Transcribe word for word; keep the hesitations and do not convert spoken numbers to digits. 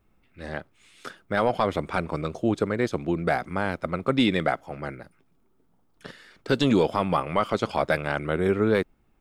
นะฮะแม้ว่าความสัมพันธ์ของทั้งคู่จะไม่ได้สมบูรณ์แบบมากแต่มันก็ดีในแบบของมันนะเธอจึงอยู่กับความหวังว่าเขาจะขอแต่งงานมาเรื่อย